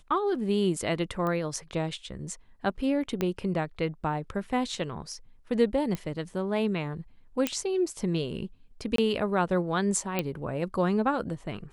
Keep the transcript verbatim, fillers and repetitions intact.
All of these editorial suggestions appear to be conducted by professionals for the benefit of the layman, which seems to me to be a rather one-sided way of going about the thing.